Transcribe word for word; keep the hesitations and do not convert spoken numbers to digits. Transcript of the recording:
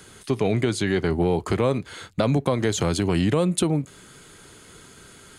또 옮겨지게 되고 그런 남북 관계 좋아지고 이런 좀